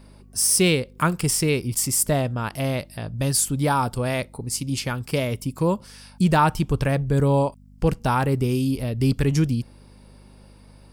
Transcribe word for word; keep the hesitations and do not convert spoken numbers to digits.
se anche se il sistema è eh, ben studiato, è come si dice anche etico, i dati potrebbero portare dei, eh, dei pregiudizi